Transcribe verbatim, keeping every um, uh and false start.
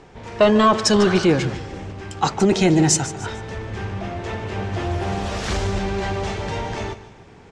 Ben ne yaptığımı biliyorum. Aklını kendine sakla.